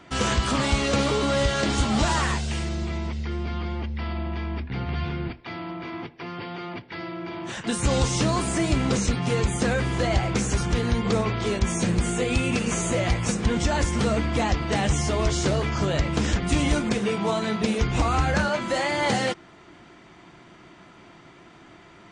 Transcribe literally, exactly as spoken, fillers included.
The social scene where she gets her fix has been broken since eighty-six. Now just look at that social clique. Do you really wanna be a part of it?